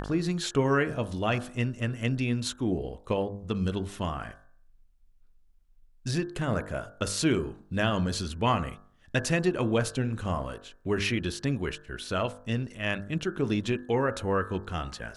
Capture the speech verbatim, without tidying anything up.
pleasing story of life in an Indian school called the Middle Five. Zitkalika, a Sioux, now Missus Bonney, attended a Western college where she distinguished herself in an intercollegiate oratorical contest.